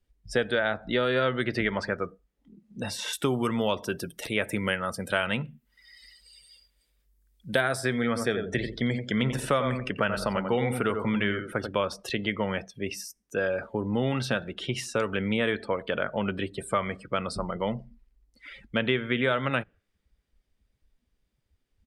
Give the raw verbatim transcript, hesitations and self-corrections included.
Så att du äter, jag, jag brukar tycka att man ska äta en stor måltid typ tre timmar innan sin träning. Där så vill man se att dricka mycket, men inte för mycket på en och samma gång, för då kommer du faktiskt bara trigga igång ett visst eh, hormon så att vi kissar och blir mer uttorkade om du dricker för mycket på en och samma gång. Men det vi vill göra med den här